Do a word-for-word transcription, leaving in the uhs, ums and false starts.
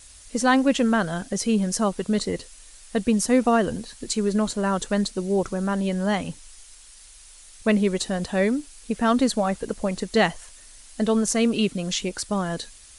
His language and manner, as he himself admitted, had been so violent that he was not allowed to enter the ward where Mannion lay. When he returned home, he found his wife at the point of death, and on the same evening she expired,